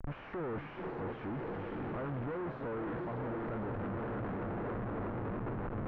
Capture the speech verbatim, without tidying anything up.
Sure, said she. I am very sorry if I have offended him.